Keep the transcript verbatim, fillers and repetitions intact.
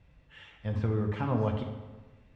And so we were kind of lucky